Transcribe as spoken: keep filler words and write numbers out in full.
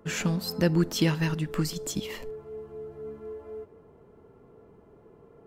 chance d'aboutir vers du positif.